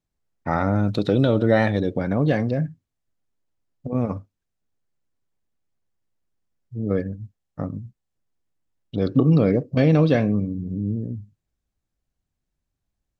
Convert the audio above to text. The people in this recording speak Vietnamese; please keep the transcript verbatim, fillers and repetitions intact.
À, tôi tưởng đâu tôi ra thì được bà nấu cho ăn chứ. Đúng không? Người à, được đúng người gấp mấy nấu cho ăn.